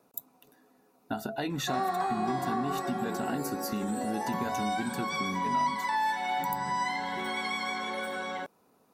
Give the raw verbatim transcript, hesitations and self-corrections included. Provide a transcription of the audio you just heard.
Nach der Eigenschaft, im Winter nicht die Blätter einzuziehen, wird die Gattung Wintergrün genannt.